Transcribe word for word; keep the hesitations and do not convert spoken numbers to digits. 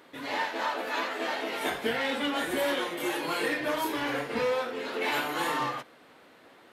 There's a